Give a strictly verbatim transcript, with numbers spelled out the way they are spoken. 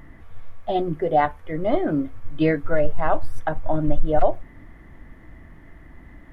And good afternoon, dear grey house up on the hill.